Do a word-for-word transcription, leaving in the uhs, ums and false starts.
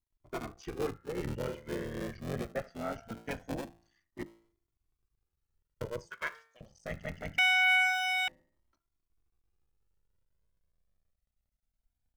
faire un petit roleplay. Moi, je vais jouer le personnage de Tefo. Et on va se battre contre cinq cinq cinq.